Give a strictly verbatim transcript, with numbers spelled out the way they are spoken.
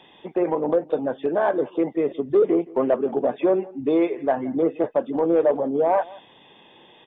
de monumentos nacionales, gente de Sudere, con la preocupación de las iglesias patrimonio de la humanidad,